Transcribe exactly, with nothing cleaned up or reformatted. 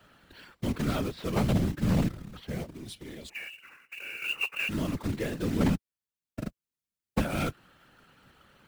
ممكن هذا السبب، ممكن الخيار بالنسبة لي ما أنا كنت قاعد أدور